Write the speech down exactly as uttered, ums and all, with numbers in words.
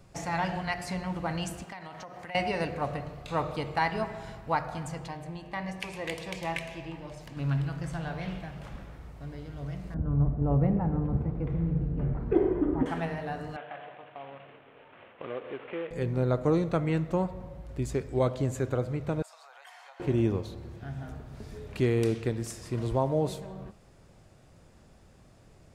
realizar alguna acción urbanística en otro predio del propietario o a quien se transmitan estos derechos ya adquiridos. Me imagino que es a la venta, cuando ellos lo vendan o no, lo vendan o no sé qué significa. Sácame de la duda, Caco, por favor. Bueno, es que en el acuerdo de ayuntamiento dice o a quien se transmitan esos derechos adquiridos. Ajá. Que, que si nos vamos